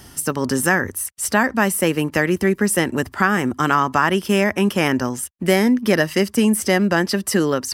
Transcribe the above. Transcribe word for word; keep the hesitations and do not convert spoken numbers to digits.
desserts. Start by saving thirty-three percent with Prime on all body care and candles. Then get a fifteen-stem bunch of tulips